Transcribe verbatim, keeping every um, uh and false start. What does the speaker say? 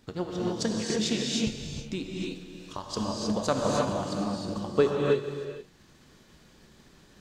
可要什么正确性？第一，好，什么妥善保障什么拷贝。